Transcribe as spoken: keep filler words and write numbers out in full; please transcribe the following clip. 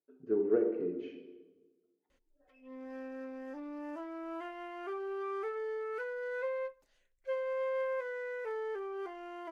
the wreckage.